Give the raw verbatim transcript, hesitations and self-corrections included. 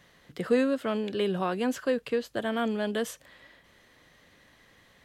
nittiosju från Lillhagens sjukhus där den användes.